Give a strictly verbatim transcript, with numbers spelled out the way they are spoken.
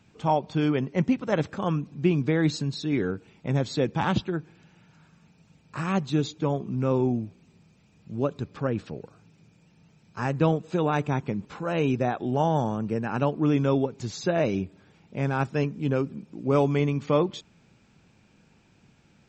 talked to, and, and people that have come being very sincere and have said, Pastor, I just don't know what to pray for. I don't feel like I can pray that long, and I don't really know what to say. And I think, you know, well-meaning folks,